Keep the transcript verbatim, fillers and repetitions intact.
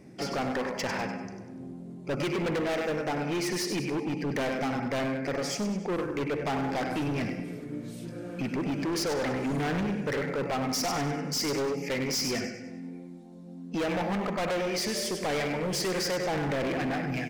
tukang roh jahat. Begitu mendengar tentang Yesus, ibu itu datang dan tersungkur di depan kakinya. Ibu itu seorang Yunani berkebangsaan Siro-Fenisia. Ia mohon kepada Yesus supaya mengusir setan dari anaknya.